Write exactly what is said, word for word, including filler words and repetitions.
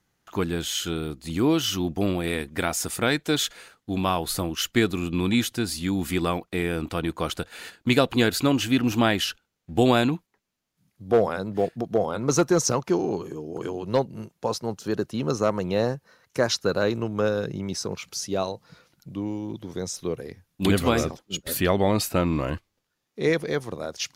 Escolhas de hoje, o bom é Graça Freitas, o mau são os Pedro Nunistas e o vilão é António Costa. Miguel Pinheiro, se não nos virmos mais, bom ano. Bom ano, bom, bom ano, mas atenção que eu, eu, eu não, posso não te ver a ti, mas amanhã cá estarei numa emissão especial do, do Vencedor É. Muito é bem. Especial balanço de ano, não é? É, é verdade.